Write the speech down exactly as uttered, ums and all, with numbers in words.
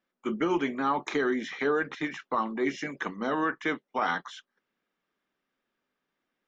The building now carries Heritage Foundation commemorative plaques.